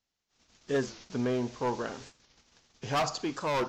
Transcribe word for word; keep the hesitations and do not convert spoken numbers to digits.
is the main program. It has to be called